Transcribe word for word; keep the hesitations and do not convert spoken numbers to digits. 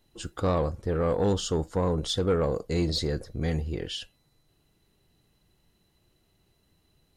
Chukal there are also found several ancient menhirs.